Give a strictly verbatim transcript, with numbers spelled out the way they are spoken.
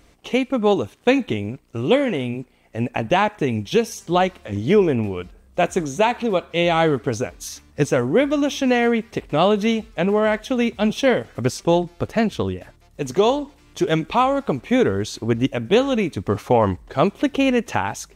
capable of thinking, learning, and adapting just like a human would. That's exactly what A I represents. It's a revolutionary technology, and we're actually unsure of its full potential yet. Its goal? To empower computers with the ability to perform complicated tasks